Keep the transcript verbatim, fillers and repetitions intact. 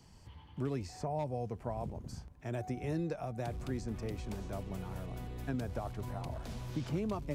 really solve all the problems. And at the end of that presentation in Dublin, Ireland, I met Doctor Power. He came up and